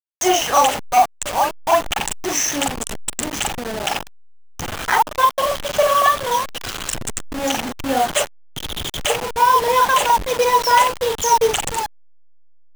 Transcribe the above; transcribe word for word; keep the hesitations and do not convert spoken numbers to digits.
İnşallah. Ay ay düşün. Düşün. Ay ben fikrim var mı? Ne gidiyor? Ne oluyor? Biraz daha